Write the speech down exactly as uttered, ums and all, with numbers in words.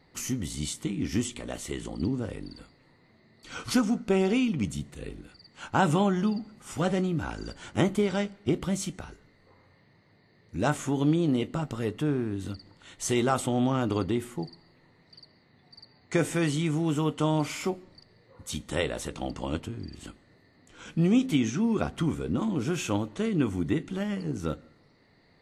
subsister jusqu'à la saison nouvelle. « Je vous paierai, lui dit-elle. Avant loup, foi d'animal, intérêt est principal. » La fourmi n'est pas prêteuse, c'est là son moindre défaut. « Que faisiez-vous au temps chaud ?» dit-elle à cette emprunteuse. « Nuit et jour, à tout venant, je chantais, ne vous déplaise. »